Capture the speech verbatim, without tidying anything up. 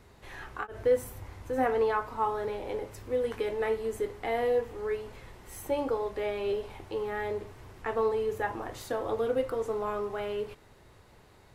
Uh, this doesn't have any alcohol in it, and it's really good, and I use it every single day, and I've only used that much, so a little bit goes a long way.